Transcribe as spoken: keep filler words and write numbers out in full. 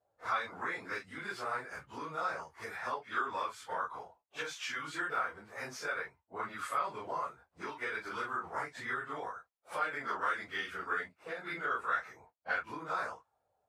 Kind ring that you design at Blue Nile can help your love sparkle. Just choose your diamond and setting. When you found the one, you'll get it delivered right to your door. Finding the right engagement ring can be nerve-wracking. At Blue Nile,